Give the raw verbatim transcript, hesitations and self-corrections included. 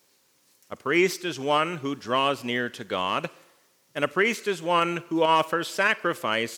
A priest is one who draws near to God, and a priest is one who offers sacrifice